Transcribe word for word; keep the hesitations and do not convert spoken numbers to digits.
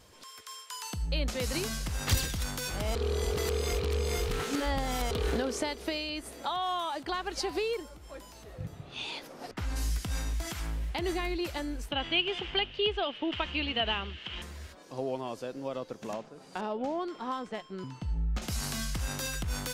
één, twee, drie. En... Nee. No sad face. Oh, een klavertje vier. En nu gaan jullie een strategische plek kiezen of hoe pakken jullie dat aan? Gewoon gaan zitten waar dat er plaats is. Uh, gewoon gaan zitten.